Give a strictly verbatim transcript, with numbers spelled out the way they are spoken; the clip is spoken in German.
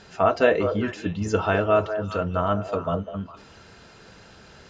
Vater erhielt für diese Heirat unter nahen Verwandten